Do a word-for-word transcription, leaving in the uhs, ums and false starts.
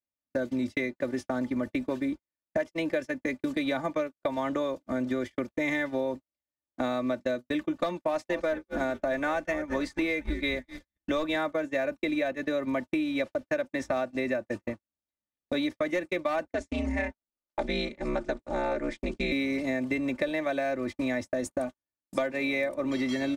तक नीचे कब्रिस्तान की मट्टी को भी टच नहीं कर सकते, क्योंकि यहाँ पर कमांडो जो शुरते हैं वो आ, मतलब बिल्कुल कम फासले पर तैनात हैं। वो इसलिए क्योंकि लोग यहाँ पर ज़ियारत के लिए आते थे और मट्टी या पत्थर अपने साथ ले जाते थे। तो ये फजर के बाद का सीन है। अभी मतलब रोशनी की दिन निकलने वाला है, रोशनी आहिस्ता आहिस्ता बढ़ रही है और मुझे जनरल